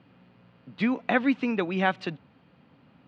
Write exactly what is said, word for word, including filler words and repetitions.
do everything that we have to